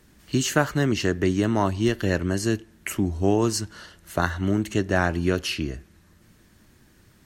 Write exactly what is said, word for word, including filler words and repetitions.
هیچ وقت نمیشه به یه ماهی قرمز تو حوض فهموند که دریا چیه.